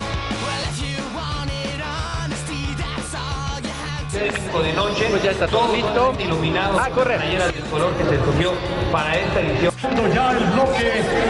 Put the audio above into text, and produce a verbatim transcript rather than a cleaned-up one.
De noche, pues ya está todo listo, iluminado, a correr. La color que se escogió para esta edición. Ya el bloque